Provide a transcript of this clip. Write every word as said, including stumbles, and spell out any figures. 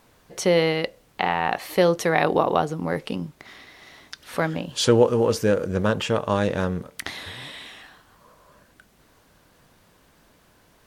to uh, filter out what wasn't working for me. So what, what was the, the mantra? I am...